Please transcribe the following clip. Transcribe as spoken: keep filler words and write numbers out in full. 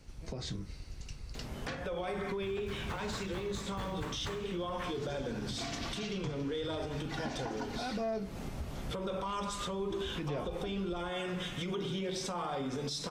Bless him. The white grey, icy rainstorms would shake you off your balance, tearing your umbrellas into tatters. Hi, bud. From the parched throat of the famed lion, you would hear sighs and